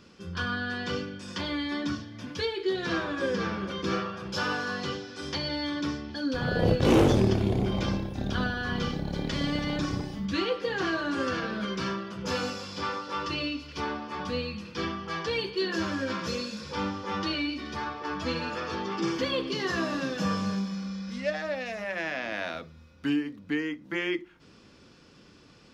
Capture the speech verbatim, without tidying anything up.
I am bigger. I am alive. I am bigger. Big, big, bigger. Big, big, big, bigger. Yeah! Big, big, big.